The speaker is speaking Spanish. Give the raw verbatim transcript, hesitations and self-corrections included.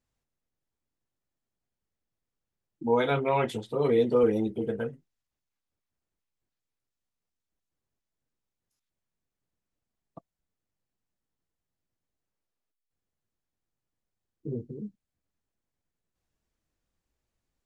Buenas noches, todo bien, todo bien. ¿Y tú qué tal? Ujú.